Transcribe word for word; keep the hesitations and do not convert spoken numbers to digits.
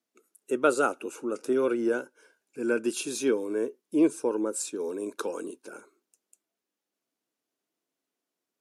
è basato sulla teoria della decisione informazione incognita.